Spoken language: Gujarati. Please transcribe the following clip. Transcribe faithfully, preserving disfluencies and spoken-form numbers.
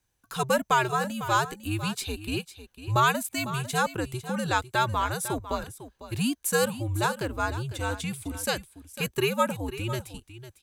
ખબર પાડવાની વાત એવી છે કે માણસને બીજા પ્રતિકૂળ લાગતા માણસો પર રીતસર હુમલા કરવાની ઝાઝી ફુરસદ કે ત્રેવડ હોતી નથી.